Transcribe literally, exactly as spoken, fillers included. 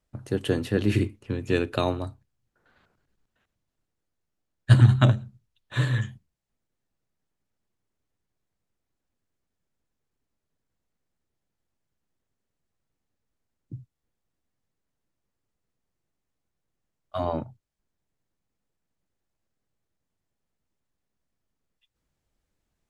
就准确率，你们觉得高吗？哦，